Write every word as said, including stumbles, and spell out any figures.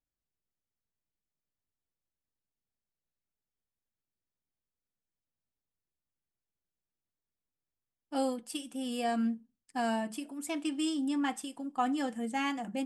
Ừ, chị thì ừm, ờ, chị cũng xem tivi nhưng mà chị cũng có nhiều thời gian ở bên